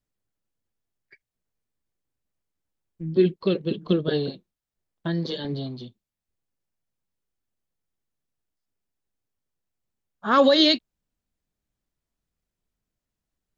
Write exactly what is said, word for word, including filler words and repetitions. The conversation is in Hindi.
बिल्कुल बिल्कुल भाई। हाँ जी हाँ जी हाँ जी। हाँ वही है।